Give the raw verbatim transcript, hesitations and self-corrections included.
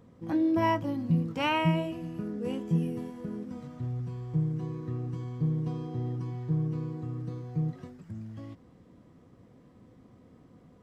Another new day with you.